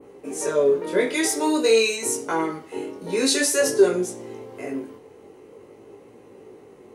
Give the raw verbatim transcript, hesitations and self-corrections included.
So drink your smoothies, um, use your systems, and